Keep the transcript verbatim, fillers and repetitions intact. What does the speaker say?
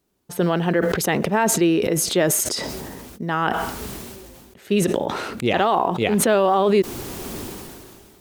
than one hundred percent capacity is just not feasible yeah. at all. Yeah. And so all these